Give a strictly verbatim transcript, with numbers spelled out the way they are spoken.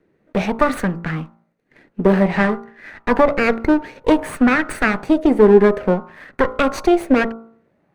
बेहतर सुन पाए। बहरहाल अगर आपको एक स्मार्ट साथी की जरूरत हो तो एच टी स्मार्ट